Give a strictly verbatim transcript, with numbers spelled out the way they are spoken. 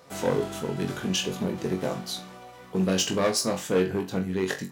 Voll, voll, wie der Künstler auf neue Intelligenz. Und weißt du was, Raphael, heute habe ich richtig